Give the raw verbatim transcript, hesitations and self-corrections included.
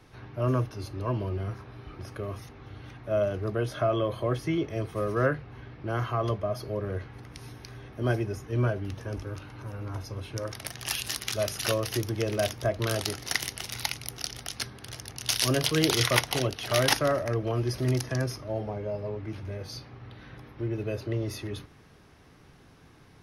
I don't know if this is normal now. Let's go. Uh, reverse hollow horsey, and for a rare, non hollow boss order. It might be this. It might be temper. I'm not so sure. Let's go see if we get last pack magic. Honestly, if I pull a Charizard or one of these mini tens, oh my god, that would be the best. Would be the best mini series.